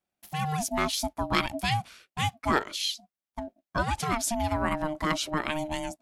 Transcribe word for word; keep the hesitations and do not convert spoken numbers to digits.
family smashed at the wedding. They, they gush. The only time I've seen either one of them gush about anything is